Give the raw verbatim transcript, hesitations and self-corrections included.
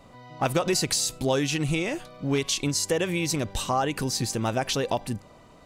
I've got this explosion here, which instead of using a particle system, I've actually opted